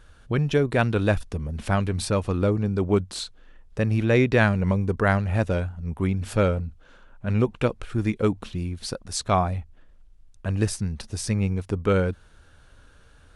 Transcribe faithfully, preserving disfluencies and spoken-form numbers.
When Joe Gander left them and found himself alone in the woods, then he lay down among the brown heather and green fern, and looked up through the oak leaves at the sky, and listened to the singing of the birds.